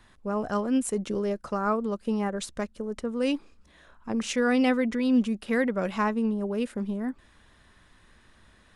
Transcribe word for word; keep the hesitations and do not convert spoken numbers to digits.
"Well, Ellen," said Julia Cloud, looking at her speculatively, "I'm sure I never dreamed you cared about having me away from here."